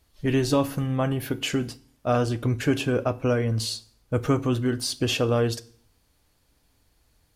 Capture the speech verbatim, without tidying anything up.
It is often manufactured as a computer appliance, a purpose-built specialized